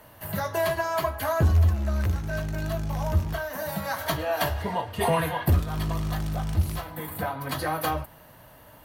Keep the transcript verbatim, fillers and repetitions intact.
Yeah, come on, kick it.